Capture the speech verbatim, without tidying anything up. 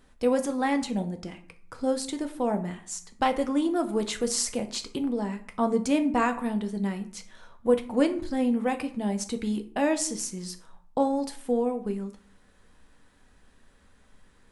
There was a lantern on the deck, close to the foremast, by the gleam of which was sketched in black, on the dim background of the night, what Gwynplaine recognized to be Ursus's old four-wheeled